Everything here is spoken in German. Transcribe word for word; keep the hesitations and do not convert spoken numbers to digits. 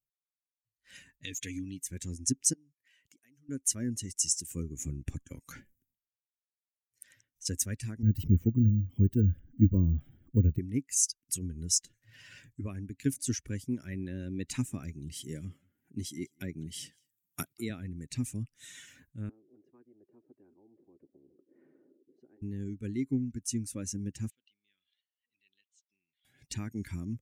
elfter Juni zweitausendsiebzehn, die hundertzweiundsechzigste Folge von Podlog. Seit zwei Tagen hatte ich mir vorgenommen, heute über, oder demnächst zumindest, über einen Begriff zu sprechen, eine Metapher eigentlich eher, nicht e- eigentlich, eher eine Metapher, äh, und zwar die Metapher der Raumforderung. Das ist eine Überlegung bzw. Metapher, die mir in den letzten Tagen kam,